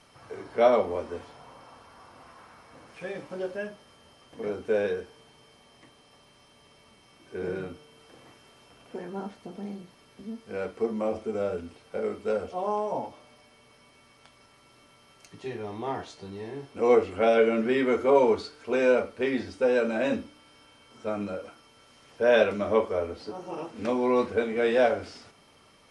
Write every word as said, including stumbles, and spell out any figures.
Káoadas. Sí, puede Puede Purmaster Island. Ja, Purmaster Island. How was that? Oh. Did you on Marston, yeah? No, it's going Viva Coast, clear pieces there and in. Then fair my hookers. No road hen ga jags.